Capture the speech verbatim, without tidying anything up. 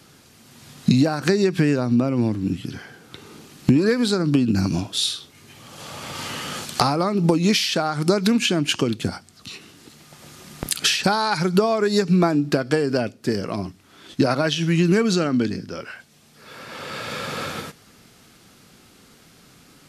یقه پیغمبر ما رو میگیره، میگه نمیذارم به این نماز. الان با یه شهردار نمیشونم چی کاری کرد. شهردار یه منطقه در تهران یقهش میگه نمیذارم بره اداره.